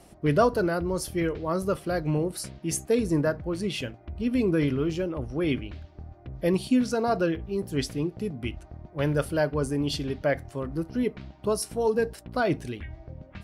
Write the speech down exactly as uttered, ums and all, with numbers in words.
Without an atmosphere, once the flag moves, it stays in that position, giving the illusion of waving. And here's another interesting tidbit. When the flag was initially packed for the trip, it was folded tightly.